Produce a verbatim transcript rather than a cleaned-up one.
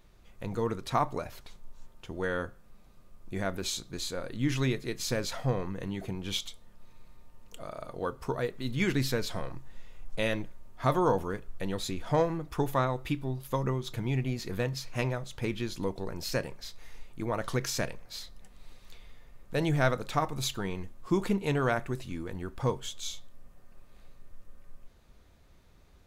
and go to the top left to where you have this, this uh, usually it, it says home, and you can just, uh, or pro, it usually says home, and hover over it, and you'll see home, profile, people, photos, communities, events, hangouts, pages, local, and settings. You want to click settings. Then you have at the top of the screen, who can interact with you and your posts.